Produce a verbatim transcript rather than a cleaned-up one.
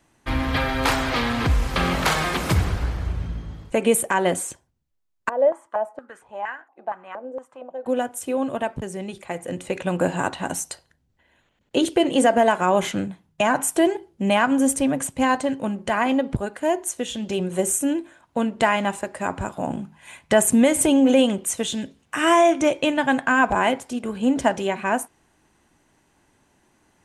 Vergiss alles. Alles, was du bisher über Nervensystemregulation oder Persönlichkeitsentwicklung gehört hast. Ich bin Isabella Rauschen, Ärztin, Nervensystemexpertin und deine Brücke zwischen dem Wissen und deiner Verkörperung. Das Missing Link zwischen all der inneren Arbeit, die du hinter dir hast,